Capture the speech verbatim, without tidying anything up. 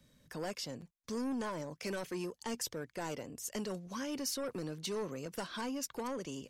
collection, Blue Nile can offer you expert guidance and a wide assortment of jewelry of the highest quality